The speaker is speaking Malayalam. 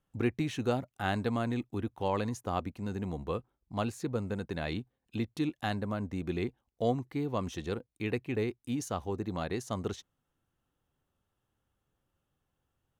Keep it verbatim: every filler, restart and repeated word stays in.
ബ്രിട്ടീഷുകാർ ആൻഡമാനിൽ ഒരു കോളനി സ്ഥാപിക്കുന്നതിന് മുമ്പ് മത്സ്യബന്ധനത്തിനായി ലിറ്റിൽ ആൻഡമാൻ ദ്വീപിലെ ഓം കെ വംശജർ ഇടയ്ക്കിടെ ഈ സഹോദരിമാരെ സന്ദർശിച്ചിരുന്നു.